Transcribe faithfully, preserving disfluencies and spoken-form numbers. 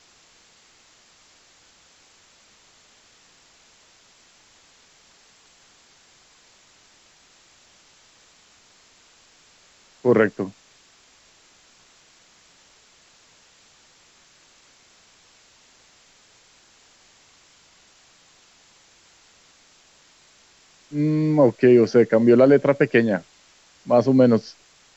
Correcto. Mm, ok, o sea, cambió la letra pequeña, más o menos.